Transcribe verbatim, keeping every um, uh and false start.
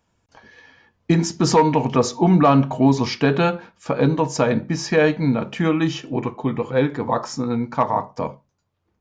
Insbesondere das Umland großer Städte verändert seinen bisherigen natürlich oder kulturell gewachsenen Charakter.